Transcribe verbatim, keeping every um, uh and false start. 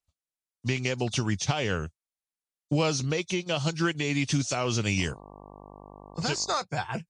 being able to retire was making one hundred eighty-two thousand dollars a year. Well, that's not bad.